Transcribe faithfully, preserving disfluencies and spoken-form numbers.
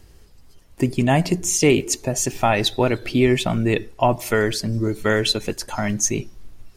The United States specifies what appears on the obverse and reverse of its currency.